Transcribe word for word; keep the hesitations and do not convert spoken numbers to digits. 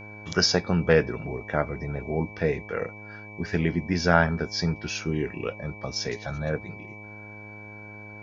The second bedroom were covered in a wallpaper with a livid design that seemed to swirl and pulsate unnervingly.